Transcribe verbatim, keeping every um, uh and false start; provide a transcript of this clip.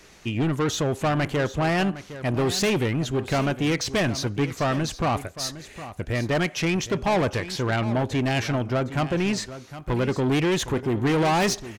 the universal pharmacare plan, and those savings would come at the expense of Big Pharma's profits. The pandemic changed the politics around multinational drug companies. Political leaders quickly realized